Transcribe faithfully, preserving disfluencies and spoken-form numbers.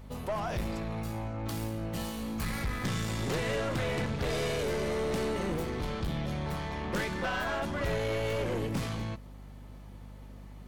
fight. We'll rebuild, brick by brick.